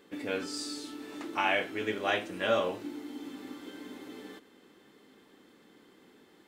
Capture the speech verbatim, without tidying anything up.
because I really would like to know